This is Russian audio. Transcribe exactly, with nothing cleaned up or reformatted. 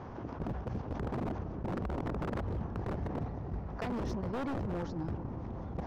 Конечно, верить можно.